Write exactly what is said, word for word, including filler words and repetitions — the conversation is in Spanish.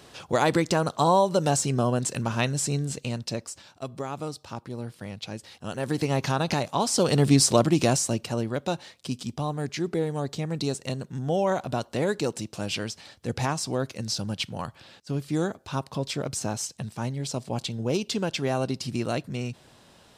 where I break down all the messy moments and behind-the-scenes antics of Bravo's popular franchise. And on Everything Iconic, I also interview celebrity guests like Kelly Ripa, Keke Palmer, Drew Barrymore, Cameron Diaz, and more about their guilty pleasures, their past work, and so much more. So if you're pop culture obsessed and find yourself watching way too much reality T V like me,